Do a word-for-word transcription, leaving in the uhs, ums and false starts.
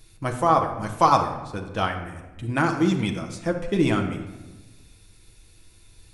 "My father, my father," said the dying man, "do not leave me thus. Have pity on me."